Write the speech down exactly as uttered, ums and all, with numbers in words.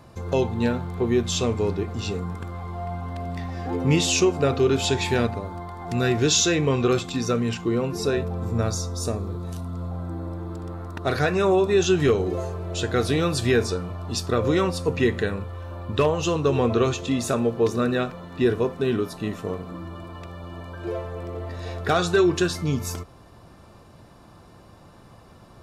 ognia, powietrza, wody i ziemi. Mistrzów natury wszechświata, najwyższej mądrości zamieszkującej w nas samych. Archaniołowie żywiołów, przekazując wiedzę i sprawując opiekę, dążą do mądrości i samopoznania pierwotnej ludzkiej formy. Każde uczestnictwo